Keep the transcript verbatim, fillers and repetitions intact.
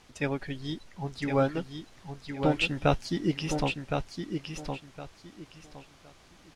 été recueillis en diwan, dont une partie existe encore.